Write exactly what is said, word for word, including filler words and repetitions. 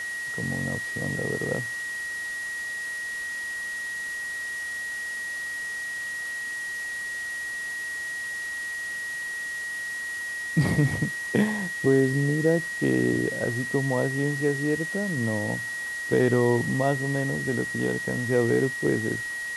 como una opción, la verdad. Pues mira que así como a ciencia cierta, no, pero más o menos de lo que yo alcancé a ver, pues es